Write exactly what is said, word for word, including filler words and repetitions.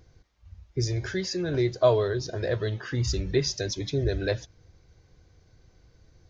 His increasingly late hours and the ever-increasing distance between them left